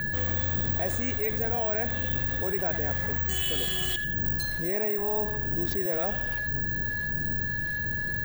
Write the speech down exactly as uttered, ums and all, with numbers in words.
ऐसी एक जगह और है, वो दिखाते हैं आपको। चलो, ये रही वो दूसरी जगह।